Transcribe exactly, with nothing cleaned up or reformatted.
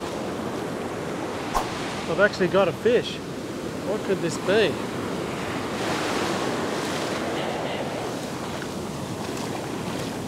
I've actually got a fish. What could this be?